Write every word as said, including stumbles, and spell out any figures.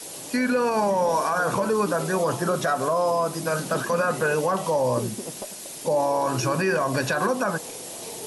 Estilo, a ver, Hollywood antiguo, estilo Charlotte y todas estas cosas, pero igual con, con sonido, aunque Charlotte también.